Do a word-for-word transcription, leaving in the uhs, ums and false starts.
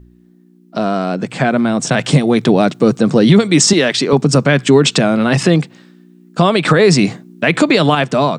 uh, the Catamounts, and I can't wait to watch both of them play. U M B C actually opens up at Georgetown, and I think, call me crazy, that could be a live dog.